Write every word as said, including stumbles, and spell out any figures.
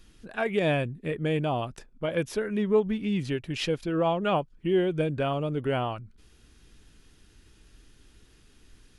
Again, it may not, but it certainly will be easier to shift around up here than down on the ground.